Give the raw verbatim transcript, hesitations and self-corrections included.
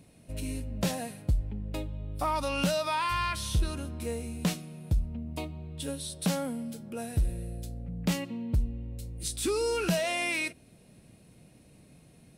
Get back all the love I should've gave, just turned to black. It's too late.